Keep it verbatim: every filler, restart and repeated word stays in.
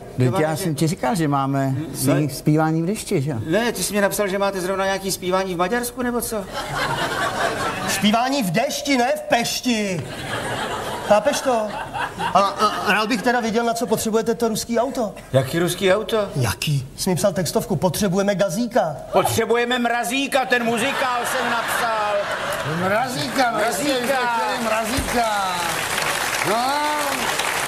Já jsem ti říkal, že máme no. zpívání v dešti, že? Ne, ty jsi mě napsal, že máte zrovna nějaký zpívání v Maďarsku, nebo co? Zpívání v dešti, ne v Pešti. Chápeš to? A, a rád bych teda viděl, na co potřebujete to ruský auto. Jaký ruský auto? Jaký? Jsi mi psal textovku, potřebujeme gazíka. Potřebujeme mrazíka, ten muzikál jsem napsal. Mrazíka, mrazíka. Mrazíka. No.